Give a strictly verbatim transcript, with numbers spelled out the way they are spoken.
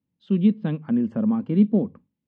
सुजीत संग अनिल शर्मा की रिपोर्ट।